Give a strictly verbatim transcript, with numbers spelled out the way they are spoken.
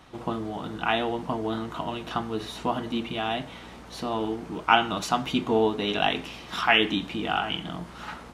one point one, I O one point one only come with four hundred D P I. So I don't know, some people they like higher D P I, you know.